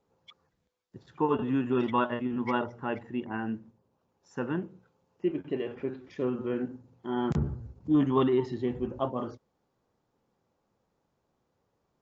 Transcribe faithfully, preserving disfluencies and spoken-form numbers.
It's caused usually by adenovirus type three and seven. Typically affect children and usually associated with upper